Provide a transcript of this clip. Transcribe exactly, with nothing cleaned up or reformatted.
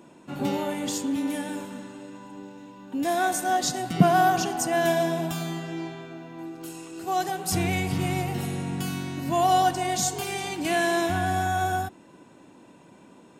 Коїш меня на значних пожиттях, к водам тихим водишь меня.